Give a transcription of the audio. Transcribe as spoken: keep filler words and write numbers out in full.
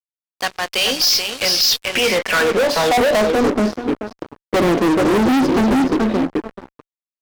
Tanmateix, els piretroides són fàcils per introduir-los en